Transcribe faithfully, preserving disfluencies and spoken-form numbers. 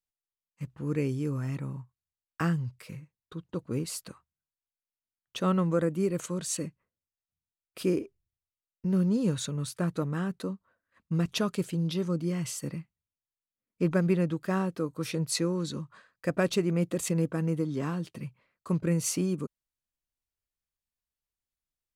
Eppure io ero anche tutto questo. Ciò non vorrà dire forse che non io sono stato amato, ma ciò che fingevo di essere. Il bambino educato, coscienzioso, capace di mettersi nei panni degli altri, comprensivo.